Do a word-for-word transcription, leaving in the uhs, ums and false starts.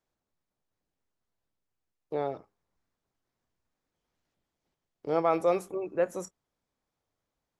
Ja. Ja, aber ansonsten, letztes